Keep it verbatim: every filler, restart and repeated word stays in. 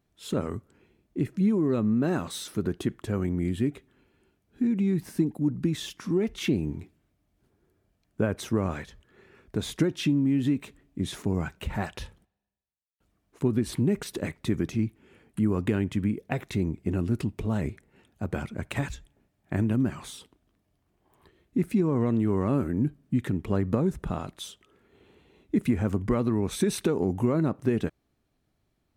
So, if you were a mouse for the tiptoeing music, who do you think would be stretching? That's right. The stretching music is for a cat. For this next activity, you are going to be acting in a little play about a cat and a mouse. If you are on your own, you can play both parts. If you have a brother or sister or grown-up there to